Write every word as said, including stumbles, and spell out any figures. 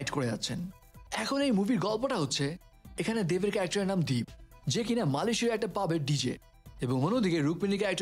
করে যাচ্ছেন। এখন এই মুভির গল্পটা হচ্ছে, এখানে দেবের ক্যারেক্টারের নাম দীপ, যে কিনা মালয়েশিয়ার একটা পাবের ডিজে, এবং অন্যদিকে রুক্মিণী ক্যারেক্টার